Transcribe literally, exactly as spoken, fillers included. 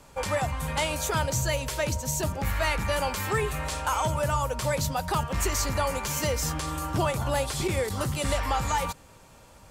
I ain't trying to save face, the simple fact that I'm free. I owe it all to grace, my competition don't exist. Point blank period, looking at my life.